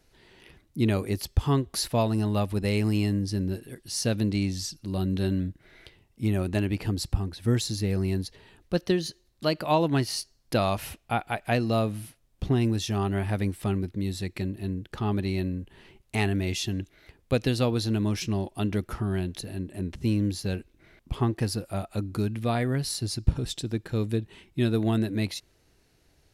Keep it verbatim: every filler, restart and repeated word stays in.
you know, it's punks falling in love with aliens in the seventies London, you know, then it becomes punks versus aliens. But there's, like all of my stuff, I, I, I love playing with genre, having fun with music and, and comedy and animation. But there's always an emotional undercurrent and, and themes that punk as a, a good virus as opposed to the COVID, you know, the one that makes